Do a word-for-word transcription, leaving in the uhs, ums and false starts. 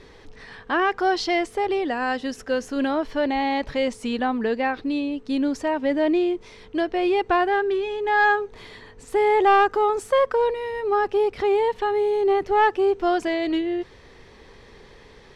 Accrochez celui-là jusque sous nos fenêtres, et si l'homme le garni qui nous servait de nid, ne payez pas de mine. C'est là qu'on s'est connu, moi qui criais famine et toi qui posais nu.